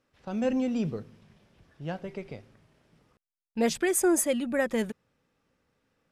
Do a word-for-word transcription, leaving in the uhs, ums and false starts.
Tha merr një libër, ja te keke. Me shpresën se librat e